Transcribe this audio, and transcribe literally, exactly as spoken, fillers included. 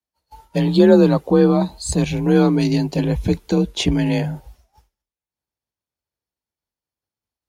El hielo de la cueva se renueva mediante el efecto chimenea.